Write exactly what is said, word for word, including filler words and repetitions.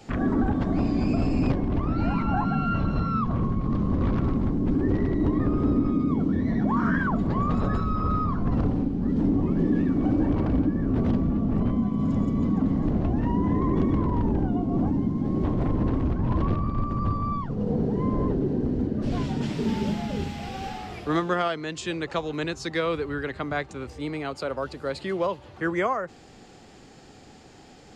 Remember how I mentioned a couple minutes ago that we were going to come back to the theming outside of Arctic Rescue? Well, here we are.